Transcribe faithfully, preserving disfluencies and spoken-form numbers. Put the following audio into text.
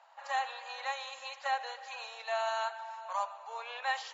إليه تبتيلا رب المشرق